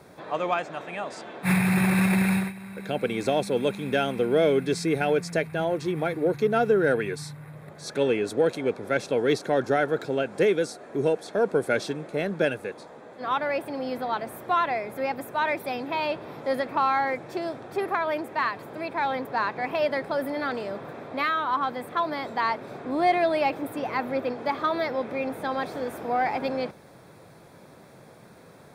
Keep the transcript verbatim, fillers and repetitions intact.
Otherwise, nothing else. The company is also looking down the road to see how its technology might work in other areas. Scully is working with professional race car driver Colette Davis, who hopes her profession can benefit. In auto racing, we use a lot of spotters. So we have a spotter saying, hey, there's a car two, two car lanes back, three car lanes back, or hey, they're closing in on you. Now I'll have this helmet that literally I can see everything. The helmet will bring so much to the sport. I think it